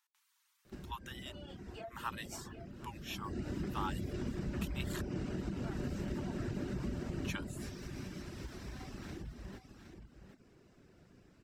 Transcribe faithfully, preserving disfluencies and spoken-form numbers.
Blodau un, Mharis, Bownsio, ddau, Cnich, Chuff.